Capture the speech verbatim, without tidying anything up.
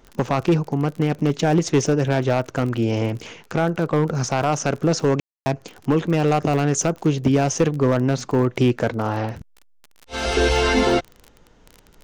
वफाकी हुकूमत ने अपने चालीस फीसद अखराजात कम किए हैं। करंट अकाउंट खसारा सरप्लस हो गया है। मुल्क में अल्लाह ताला ने सब कुछ दिया, सिर्फ गवर्नेंस को ठीक करना है।